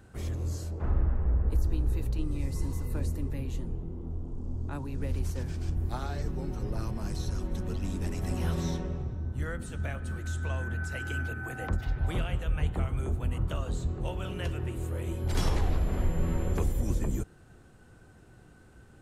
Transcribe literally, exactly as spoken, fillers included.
It's been fifteen years since the first invasion. Are we ready, sir? I won't allow myself to believe anything else. Europe's about to explode and take England with it. We either make our move when it does, or we'll never be free. The fourth in Europe.